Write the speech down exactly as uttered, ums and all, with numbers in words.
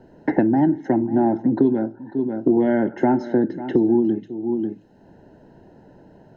The men from North Guba were transferred to Woolley.